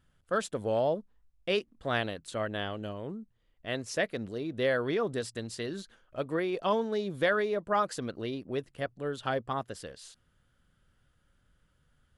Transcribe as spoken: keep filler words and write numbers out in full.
First of all, eight planets are now known, and secondly, their real distances agree only very approximately with Kepler's hypothesis.